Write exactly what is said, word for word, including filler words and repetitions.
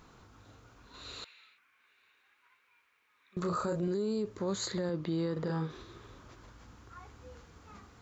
выходные после обеда